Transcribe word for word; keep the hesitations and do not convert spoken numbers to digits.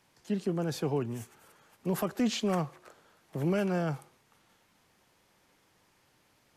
Скільки в мене сьогодні? Ну, фактично, в мене